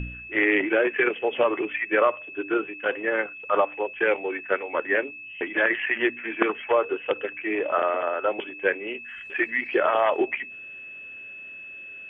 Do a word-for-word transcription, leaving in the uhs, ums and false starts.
Et il a été responsable aussi des rapts de deux Italiens à la frontière mauritano-malienne. Il a essayé plusieurs fois de s'attaquer à la Mauritanie. C'est lui qui a occupé